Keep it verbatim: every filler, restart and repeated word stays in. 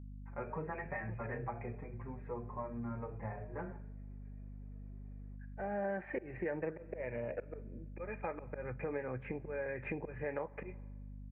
Uh, cosa ne pensa del pacchetto incluso con l'hotel? Eh, sì, sì, andrebbe bene. Vorrei farlo per più o meno cinque sei notti.